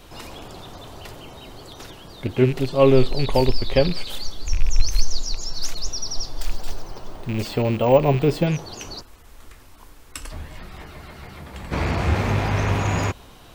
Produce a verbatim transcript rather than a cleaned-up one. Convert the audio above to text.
Gedüngt ist alles, Unkraut ist bekämpft. Die Mission dauert noch ein bisschen.